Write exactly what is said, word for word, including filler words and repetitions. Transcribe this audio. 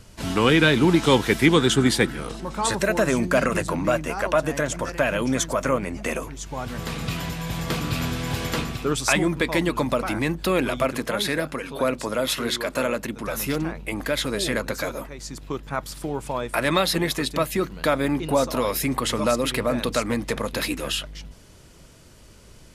No era el único objetivo de su diseño. Se trata de un carro de combate capaz de transportar a un escuadrón entero. Hay un pequeño compartimento en la parte trasera por el cual podrás rescatar a la tripulación en caso de ser atacado. Además, en este espacio caben cuatro o cinco soldados que van totalmente protegidos.